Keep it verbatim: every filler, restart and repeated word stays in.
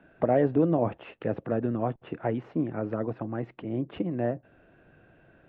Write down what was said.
Praias do norte, que as praias do norte, aí sim, as águas são mais quentes, né?